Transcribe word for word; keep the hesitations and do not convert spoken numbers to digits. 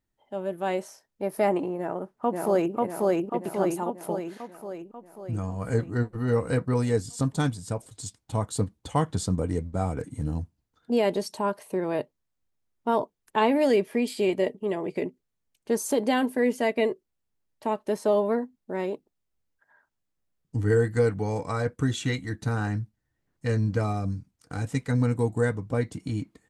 of advice, if any, you know, hopefully, hopefully, hopefully, hopefully, hopefully, hopefully. No, it, it, it really is. Sometimes it's helpful to talk some, talk to somebody about it, you know? Yeah, just talk through it. Well, I really appreciate that, you know, we could just sit down for a second, talk this over, right? Very good. Well, I appreciate your time. And um, I think I'm going to go grab a bite to eat.